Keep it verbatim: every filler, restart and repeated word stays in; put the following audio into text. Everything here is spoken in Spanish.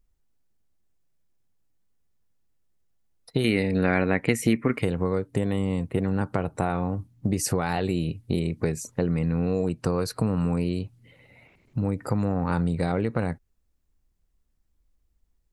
Sí, eh, la verdad que sí, porque el juego tiene, tiene un apartado visual y, y pues el menú y todo es como muy, muy como amigable para